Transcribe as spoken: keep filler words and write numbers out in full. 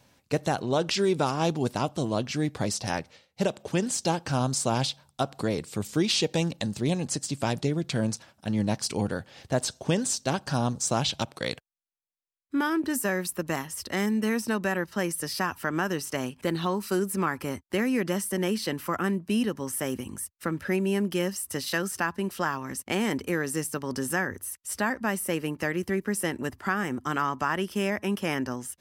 Get that luxury vibe without the luxury price tag. Hit up quince.com slash upgrade for free shipping and three sixty-five day returns on your next order. That's quince.com slash upgrade. Mom deserves the best, and there's no better place to shop for Mother's Day than Whole Foods Market. They're your destination for unbeatable savings, from premium gifts to show-stopping flowers and irresistible desserts. Start by saving thirty-three percent with Prime on all body care and candles.